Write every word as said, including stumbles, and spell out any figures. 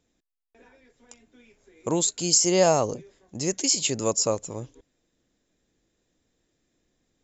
русские сериалы две тысячи двадцатого